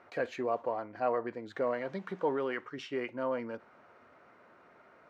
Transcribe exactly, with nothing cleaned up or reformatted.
catch you up on how everything's going. I think people really appreciate knowing that